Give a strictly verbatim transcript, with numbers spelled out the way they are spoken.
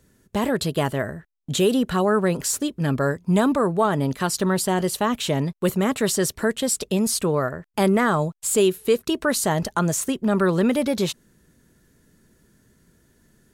better together. J D Power ranks Sleep Number number one in customer satisfaction with mattresses purchased in-store. And now, save fifty percent on the Sleep Number limited edition.